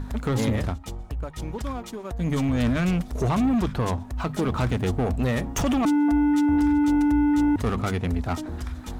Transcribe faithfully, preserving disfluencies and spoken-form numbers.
그렇습니다. 예. 그러니까 중고등학교 같은 경우에는 고학년부터 학교를 가게 되고 네. 초등학교를 가게 됩니다.